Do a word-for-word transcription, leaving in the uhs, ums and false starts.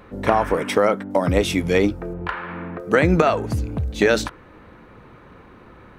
Call for a truck or an S U V? Bring both. Just